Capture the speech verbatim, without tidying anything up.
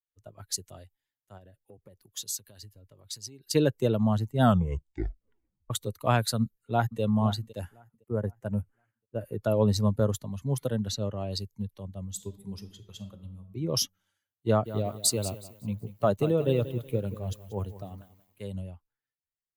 käsiteltäväksi tai taideopetuksessa käsiteltäväksi. Sille tielle mä oon sitten jäänyt. kaksituhattakahdeksan lähtien mä oon sitten pyörittänyt, tai olin silloin perustamassa Mustarinta-seuraa, ja sitten nyt on tämmöisessä tutkimusyksikössä, jonka nimi on BIOS. Ja, ja siellä niin kuin taiteilijoiden ja tutkijoiden kanssa pohditaan keinoja